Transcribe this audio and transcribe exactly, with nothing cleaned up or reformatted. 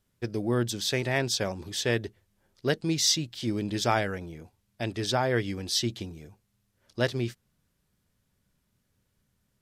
the words of Saint Anselm, who said, "Let me seek you in desiring you, and desire you in seeking you. Let me